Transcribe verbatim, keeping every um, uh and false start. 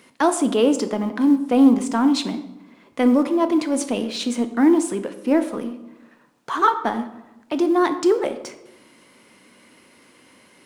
Elsie gazed at them in unfeigned astonishment. Then, looking up into his face, she said earnestly but fearfully, "Papa, I did not do it."